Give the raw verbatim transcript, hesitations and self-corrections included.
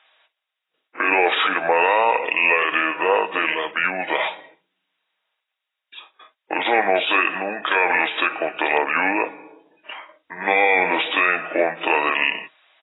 pero afirmará la heredad de la viuda. Por eso no sé, nunca hable usted contra la viuda, no hable usted en contra del,